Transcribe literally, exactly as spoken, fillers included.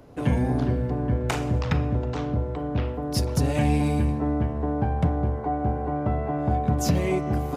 Today, and take